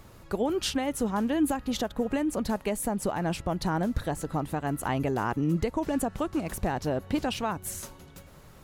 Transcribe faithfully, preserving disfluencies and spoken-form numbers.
Grund, schnell zu handeln, sagt die Stadt Koblenz und hat gestern zu einer spontanen Pressekonferenz eingeladen. Der Koblenzer Brückenexperte Peter Schwarz.